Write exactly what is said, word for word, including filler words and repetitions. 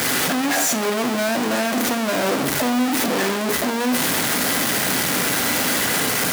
ha sido galardonado con el premio